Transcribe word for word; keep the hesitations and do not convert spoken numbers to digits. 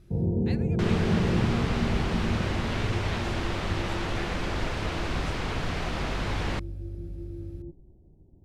I think it